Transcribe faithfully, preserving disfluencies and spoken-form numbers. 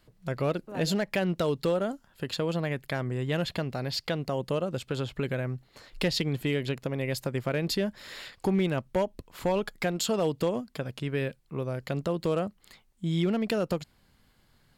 D'acord? Vale. És una cantautora, fixeu-vos en aquest canvi, ja no és cantant, és cantautora, després explicarem què significa exactament aquesta diferència. Combina pop, folk, cançó d'autor, que d'aquí ve lo de cantautora, i una mica de tocs.